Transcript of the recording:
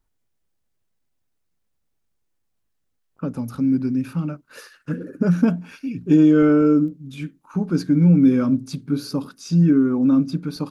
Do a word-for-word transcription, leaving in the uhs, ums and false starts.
Ah, t'es en train de me donner faim là. Et euh, du coup, parce que nous, on est un petit peu sortis, euh, on a un petit peu sorti